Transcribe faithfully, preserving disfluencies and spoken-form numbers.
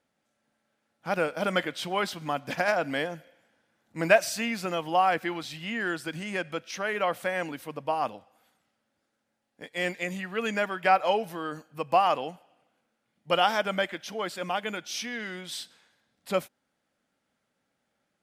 I had to, I had to make a choice with my dad, man. I mean, that season of life, it was years that he had betrayed our family for the bottle. And, and he really never got over the bottle, but I had to make a choice. Am I going to choose to